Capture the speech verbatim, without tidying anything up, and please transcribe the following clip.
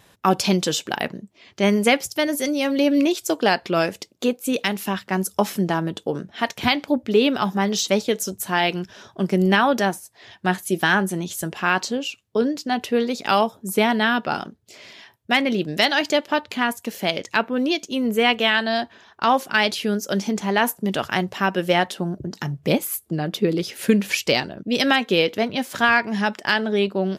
authentisch bleiben. Denn selbst wenn es in ihrem Leben nicht so glatt läuft, geht sie einfach ganz offen damit um, hat kein Problem, auch mal eine Schwäche zu zeigen. Und genau das macht sie wahnsinnig sympathisch und natürlich auch sehr nahbar. Meine Lieben, wenn euch der Podcast gefällt, abonniert ihn sehr gerne auf iTunes und hinterlasst mir doch ein paar Bewertungen und am besten natürlich fünf Sterne. Wie immer gilt, wenn ihr Fragen habt, Anregungen